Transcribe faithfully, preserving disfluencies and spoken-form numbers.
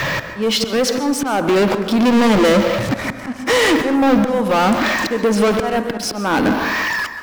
Ești responsabil, cu ghilimele, în Moldova, de dezvoltarea personală.